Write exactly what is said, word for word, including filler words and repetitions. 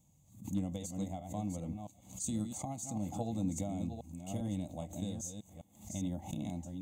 you know, basically have fun with them. So you're constantly holding the gun, carrying it like this, and your hand